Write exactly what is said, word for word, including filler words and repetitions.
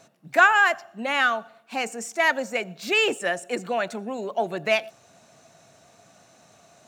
God now has established that Jesus is going to rule over that.